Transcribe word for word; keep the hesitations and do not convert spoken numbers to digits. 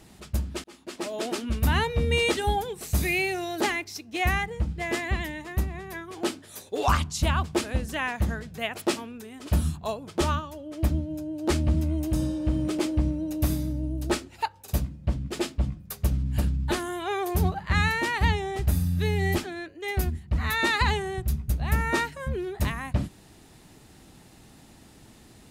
Oh, mommy don't feel like she got it down. Watch out, cause I heard that's coming around. Oh, I've been, I, I, I